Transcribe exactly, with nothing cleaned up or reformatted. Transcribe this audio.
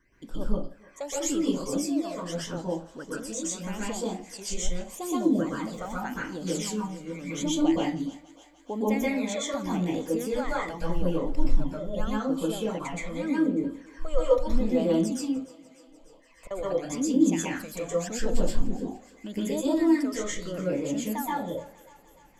一课。在梳理核心内容的时候，我惊奇地发现，其实项目管理的方法也适用于人生管理。我们在人生的每个阶段都会有不同的目标和需要完成的任务，会有不同的人际在我们的经历下最终收获成果。每个阶段就是一个人生项目。